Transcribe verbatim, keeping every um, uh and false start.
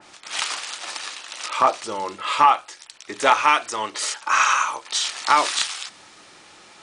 Hot zone. Hot. It's a hot zone. Ouch. Ouch.